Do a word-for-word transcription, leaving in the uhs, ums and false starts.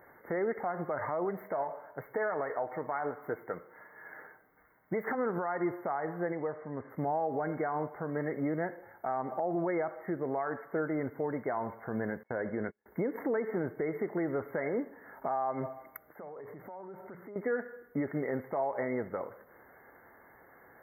Today we're talking about how to install a Sterilite ultraviolet system. These come in a variety of sizes, anywhere from a small one gallon per minute unit um, all the way up to the large thirty and forty gallons per minute uh, unit. The installation is basically the same. Um, so if you follow this procedure, you can install any of those.